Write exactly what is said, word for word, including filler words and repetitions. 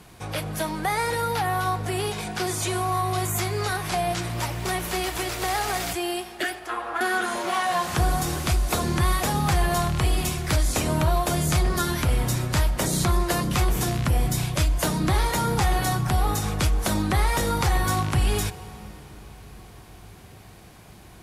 It don't matter where I'll be, cause you always in my head, like my favorite melody. It don't matter where I go, it don't matter where I'll be, cause you always in my head, like a song I can't forget. It don't matter where I go, it don't matter where I'll be.